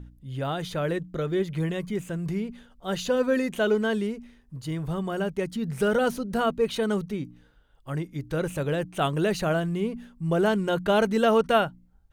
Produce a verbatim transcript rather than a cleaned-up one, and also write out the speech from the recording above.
या शाळेत प्रवेश घेण्याची संधी अशा वेळी चालून आली जेव्हा मला त्याची जरासुद्धा अपेक्षा नव्हती आणि इतर सगळ्या चांगल्या शाळांनी मला नकार दिला होता.